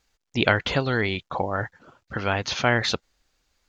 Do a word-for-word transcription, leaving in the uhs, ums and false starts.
The Artillery Corps provides fire support.